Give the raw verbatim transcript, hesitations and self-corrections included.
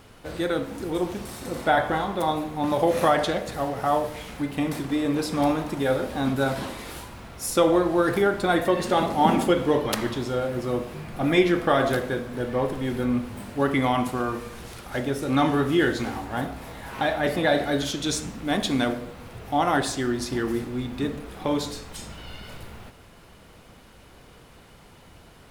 Get a, a little bit of background on, on the whole project, how, how we came to be in this moment together. And uh, so we're, we're here tonight focused on On Foot Brooklyn, which is a, is a, a major project that, that both of you have been working on for, I guess, a number of years now, right? I, I think I, I should just mention that on our series here, we, we did host